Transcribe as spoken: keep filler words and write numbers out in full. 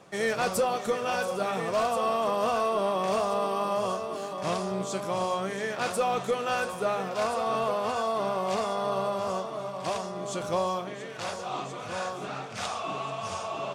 عطاکن از زهرا آنچه خواهی عطاکن از زهرا آنچه خواهی